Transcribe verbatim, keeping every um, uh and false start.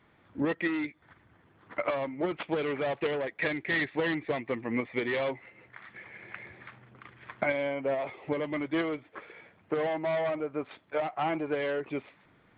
rookie um, wood splitters out there like Ken Case learned something from this video. And uh, what I'm going to do is throw them all onto this uh, onto there, just